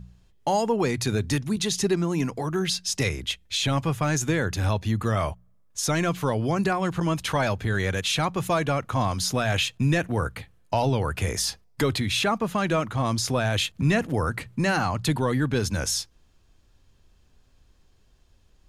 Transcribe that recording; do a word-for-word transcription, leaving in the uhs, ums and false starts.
all the way to the did we just hit a million orders stage. Shopify's there to help you grow. Sign up for a one dollar per month trial period at shopify.com slash network, all lowercase. Go to shopify.com slash network now to grow your business.